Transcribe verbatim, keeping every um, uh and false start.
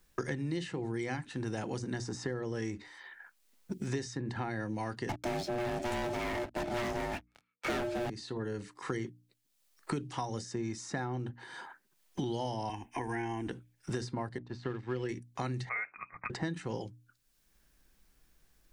initial reaction to that wasn't necessarily this entire market. Sort of create good policy, sound law around this market to sort of really untap potential